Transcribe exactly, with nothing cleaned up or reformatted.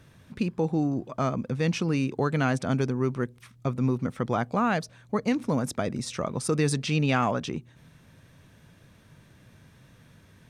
people who um, eventually organized under the rubric of the Movement for Black Lives were influenced by these struggles. So there's a genealogy.